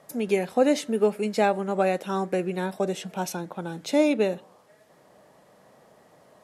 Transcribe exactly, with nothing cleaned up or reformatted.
میگه خودش میگفت این جوونا باید همو ببینن خودشون پسند کنن، چه عیبه؟